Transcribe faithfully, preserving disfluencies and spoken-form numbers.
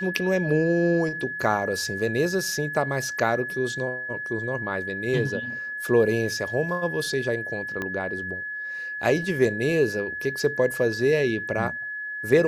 que não é muito caro assim. Veneza sim tá mais caro que os, no- que os normais. Veneza, Uhum. Florença, Roma você já encontra lugares bons. Aí de Veneza, o que que você pode fazer é ir para